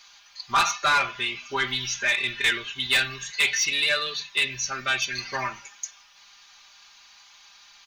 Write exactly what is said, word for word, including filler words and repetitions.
Más tarde fue vista entre los villanos exiliados en Salvation Run.